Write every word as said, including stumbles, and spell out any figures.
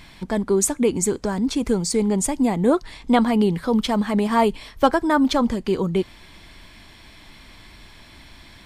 Căn cứ xác định dự toán chi thường xuyên ngân sách nhà nước năm hai nghìn không trăm hai mươi hai và các năm trong thời kỳ ổn định.